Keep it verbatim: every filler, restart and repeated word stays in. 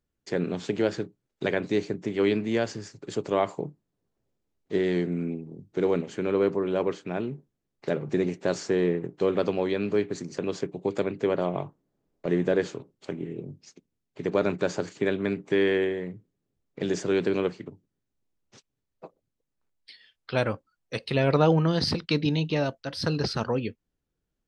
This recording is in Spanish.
O sea, no sé qué va a ser la cantidad de gente que hoy en día hace esos, esos trabajos, eh, pero bueno, si uno lo ve por el lado personal, claro, tiene que estarse todo el rato moviendo y especializándose justamente para, para evitar eso, o sea, que, que te pueda reemplazar finalmente el desarrollo tecnológico. Claro, es que la verdad uno es el que tiene que adaptarse al desarrollo.